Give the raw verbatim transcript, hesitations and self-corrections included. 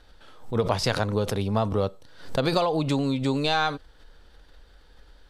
udah pasti akan gue terima bro. Tapi kalau ujung-ujungnya